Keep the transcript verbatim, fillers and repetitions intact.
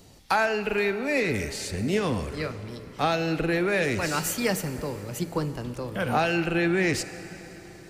Al revés, señor. Dios mío. Al revés. Bueno, así hacen todo, así cuentan todo. Claro. Al revés.